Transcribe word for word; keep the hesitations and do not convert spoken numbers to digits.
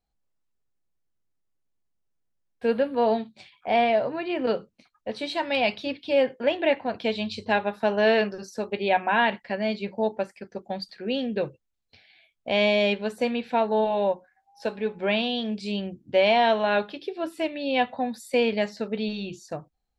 Tudo bom? É, ô Murilo, eu te chamei aqui porque lembra quan- que a gente estava falando sobre a marca, né, de roupas que eu estou construindo? É, e você me falou sobre o branding dela. O que que você me aconselha sobre isso?